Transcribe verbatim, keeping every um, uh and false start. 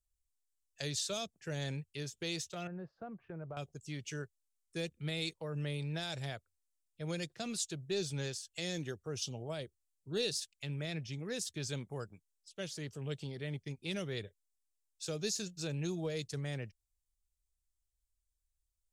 A soft trend is based on an assumption about the future that may or may not happen. And when it comes to business and your personal life, risk and managing risk is important, especially if you're looking at anything innovative. So this is a new way to manage